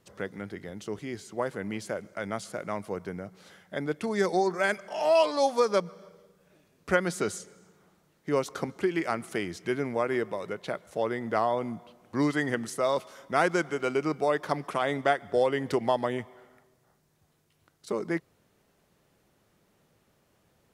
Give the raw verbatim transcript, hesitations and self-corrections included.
pregnant again. So his wife and me sat, and us sat down for dinner. And the two-year-old ran all over the premises. He was completely unfazed, didn't worry about the chap falling down, bruising himself. Neither did the little boy come crying back, bawling to Mommy. So they